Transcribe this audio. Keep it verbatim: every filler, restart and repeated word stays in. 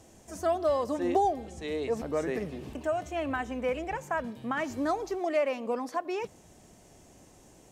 Estrondoso, um boom. Sei, eu... Agora sei. eu entendi. Então eu tinha a imagem dele engraçada, mas não de mulherengo, eu não sabia.